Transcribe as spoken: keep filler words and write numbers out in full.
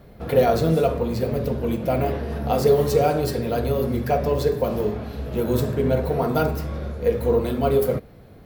Creación de la Policía Metropolitana hace once años, en el año dos mil catorce, cuando llegó su primer comandante, el coronel Mario Fernández.